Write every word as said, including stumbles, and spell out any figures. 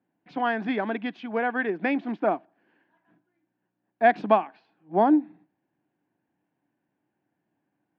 X, Y, and Z. I'm going to get you whatever it is. Name some stuff. Xbox. One.